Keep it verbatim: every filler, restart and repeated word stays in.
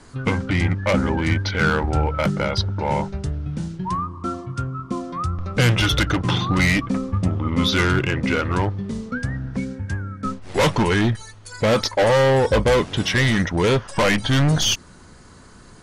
of being utterly terrible at basketball. And just a complete loser in general. Luckily, that's all about to change with Titans.